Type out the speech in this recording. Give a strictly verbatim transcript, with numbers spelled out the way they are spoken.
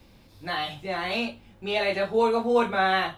ไหนไหนมีอะไรจะพูดก็พูดมา